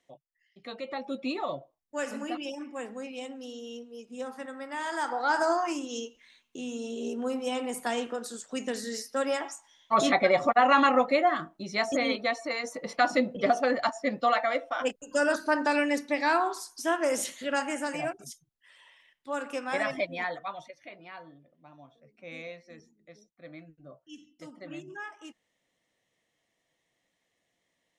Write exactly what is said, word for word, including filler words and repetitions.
¿Y qué tal tu tío? Pues muy Cuéntame. bien, pues muy bien. Mi, mi tío fenomenal, abogado y, y muy bien, está ahí con sus juicios y sus historias. O Y sea, que dejó la rama rockera y ya se, y ya se, se- se asen- ya se asentó la cabeza. me quitó los pantalones pegados, ¿sabes? Gracias a Dios, porque Era madre mía. genial, vamos, es genial, vamos, es que es, es, es tremendo, Y es tu tremendo. prima, y